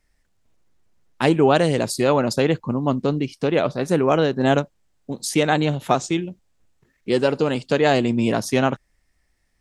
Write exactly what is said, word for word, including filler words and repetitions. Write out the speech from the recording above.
Hay lugares de la ciudad de Buenos Aires con un montón de historia. O sea, ese lugar de tener un- cien años fácil y de tener toda una historia de la inmigración